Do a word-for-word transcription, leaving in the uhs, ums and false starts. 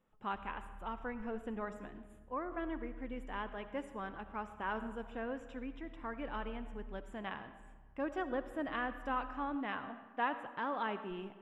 podcasts offering host endorsements, or run a reproduced ad like this one across thousands of shows to reach your target audience with Libsyn Ads. Go to libsyn ads dot com now. That's L I B